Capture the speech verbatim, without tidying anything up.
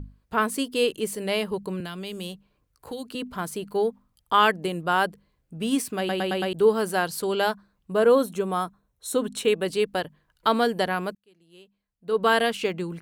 फांसी के इस नए हुक्मनामे में खू की फांसी को आठ दिन बाद बीस मई दो हज़ार सोलह बरोज़ जुमा सुबह छः बजे पर अमल दरामद के लिए दोबारा शेड्यूल